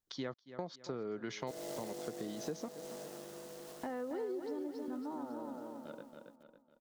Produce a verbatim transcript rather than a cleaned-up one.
qui influence euh, le chant dans notre pays, c'est ça? Euh, oui, bien évidemment. Euh,